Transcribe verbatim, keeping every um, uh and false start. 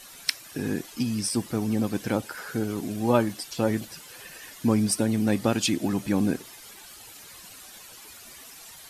i zupełnie nowy track Wild Child, moim zdaniem najbardziej ulubiony.